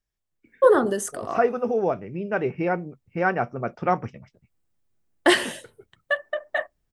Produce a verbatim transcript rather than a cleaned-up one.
そうなんですもうか？最後の方はね、みんなで部屋、部屋に集まってトランプしてましたね。